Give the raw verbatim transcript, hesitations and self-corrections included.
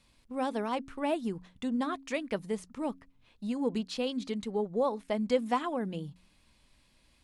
"Brother, I pray you, do not drink of this brook. You will be changed into a wolf and devour me."